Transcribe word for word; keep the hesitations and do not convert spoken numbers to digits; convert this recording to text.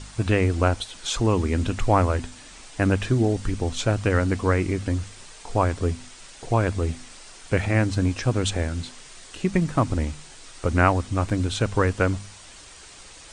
The day lapsed slowly into twilight, and the two old people sat there in the gray evening, quietly, quietly, their hands in each other's hands, keeping company, but now with nothing to separate them.